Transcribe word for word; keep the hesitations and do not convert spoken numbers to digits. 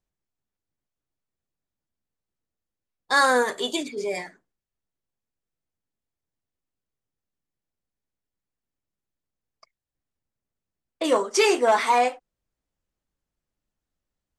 嗯，一定是这样。哎呦，这个还